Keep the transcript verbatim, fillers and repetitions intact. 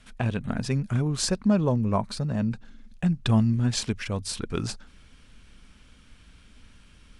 agonizing, I will set my long locks on end and don my slipshod slippers.